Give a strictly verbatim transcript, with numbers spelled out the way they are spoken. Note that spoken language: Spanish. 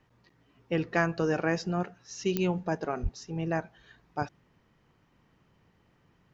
El canto de Reznor sigue un patrón similar, pasando de la melodía a la melodía.